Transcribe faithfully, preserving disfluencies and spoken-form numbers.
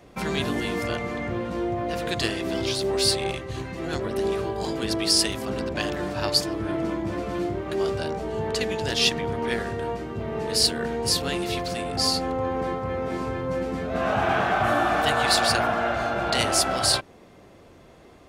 for me to leave, then. Have a good day, villagers of Orsi. Remember that you will always be safe under the banner of House LaRue. Come on, then. Take me to that ship you prepared. Yes, sir. This way, if you please. Thank you, Sir Seven. Deus bless you.